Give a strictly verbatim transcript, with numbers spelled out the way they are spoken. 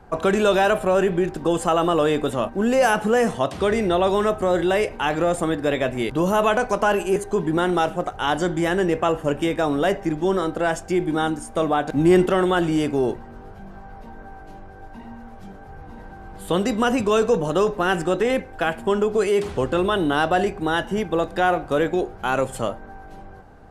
हतकडी लगाएर प्रहरी वीर गौशालामा लगेको छ। उनले आफूलाई हतकडी नलगाउन प्रहरीलाई आग्रह समेत गरेका थिए। दोहाबाट कतार एयरवेज को विमान मार्फत आज बिहान नेपाल फर्किएका उनलाई त्रिभुवन अन्तर्राष्ट्रिय विमानस्थलबाट नियन्त्रणमा लिएको हो। सन्दीपमाथि गएको भदौ पाँच गते काठमाडौँको एक होटलमा नाबालिग माथि बलात्कार गरेको आरोप छ।